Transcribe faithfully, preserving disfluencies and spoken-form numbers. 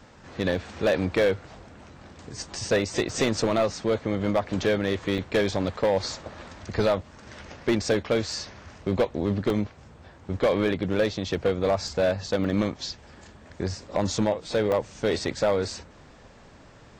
you know, let him go. It's to say, seeing someone else working with him back in Germany if he goes on the course, because I've been so close. We've got we've become we've got a really good relationship over the last uh, so many months. Because on some so about thirty-six hours,